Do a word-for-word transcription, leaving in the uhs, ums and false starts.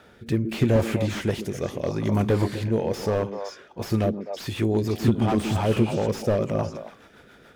dem Killer für die schlechte Sache. Also jemand, der wirklich nur aus, der, aus so einer psychosozialpathischen Haltung raus da, da